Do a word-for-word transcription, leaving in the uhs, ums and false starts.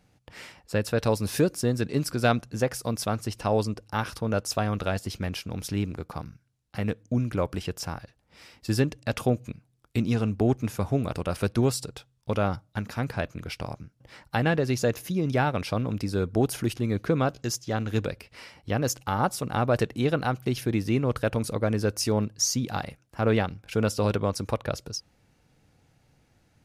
Seit zweitausendvierzehn sind insgesamt sechsundzwanzigtausendachthundertzweiunddreißig Menschen ums Leben gekommen. Eine unglaubliche Zahl. Sie sind ertrunken, in ihren Booten verhungert oder verdurstet oder an Krankheiten gestorben. Einer, der sich seit vielen Jahren schon um diese Bootsflüchtlinge kümmert, ist Jan Ribbeck. Jan ist Arzt und arbeitet ehrenamtlich für die Seenotrettungsorganisation Sea Eye. Hallo Jan, schön, dass du heute bei uns im Podcast bist.